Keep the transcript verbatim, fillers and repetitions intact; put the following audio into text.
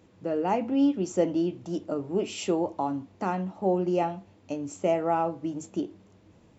The library recently did a roadshow on Tan Howe Liang and Sarah Winstedt